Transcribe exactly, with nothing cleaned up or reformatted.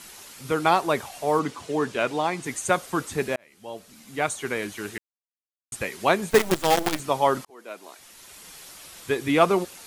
they're not like hardcore deadlines, except for today. Well, yesterday as you're here. Wednesday. Wednesday was always the hardcore deadline. The the other